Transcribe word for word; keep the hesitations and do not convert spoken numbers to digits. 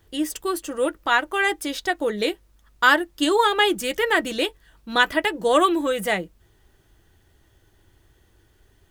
East coast road পার করার চেষ্টা করলে আর কেউ আমায় যেতে না দিলে মাথাটা গরম হয়ে যায়।